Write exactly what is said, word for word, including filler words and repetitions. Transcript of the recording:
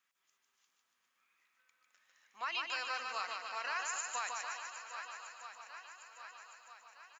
Маленькая Варвара, пора спать.